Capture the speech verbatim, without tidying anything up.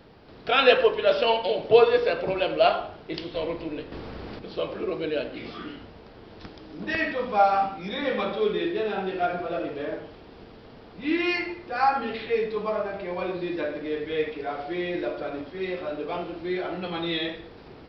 Quand les populations ont posé ces problèmes-là, ils se sont retournés. Ils ne sont plus revenus à Dieu.